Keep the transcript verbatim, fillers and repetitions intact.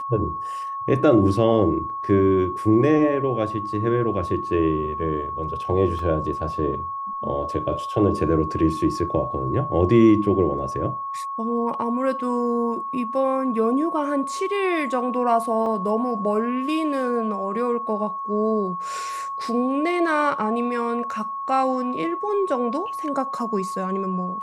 음, 일단 우선 그 국내로 가실지 해외로 가실지를 먼저 정해 주셔야지 사실 어, 제가 추천을 제대로 드릴 수 있을 것 같거든요. 어디 쪽을 원하세요? 어, 아무래도 이번 연휴가 한 칠 일 정도라서 너무 멀리는 어려울 것 같고, 국내나 아니면 가까운 일본 정도 생각하고 있어요. 아니면 뭐